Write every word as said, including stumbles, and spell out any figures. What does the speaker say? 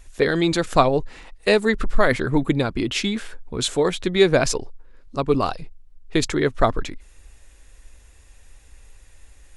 Fair means are foul. Every proprietor who could not be a chief was forced to be a vassal. Labulai, History of Property.